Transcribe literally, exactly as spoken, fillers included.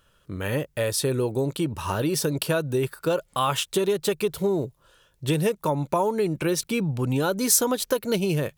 मैं ऐसे लोगों की भारी संख्या देख कर आश्चर्यचकित हूँ जिन्हें कॉम्पाउंड इंट्रेस्ट की बुनियादी समझ तक नहीं है।